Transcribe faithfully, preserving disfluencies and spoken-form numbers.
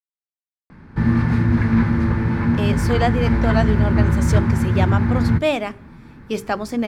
Eh, soy la directora de una organización que se llama Prospera y estamos en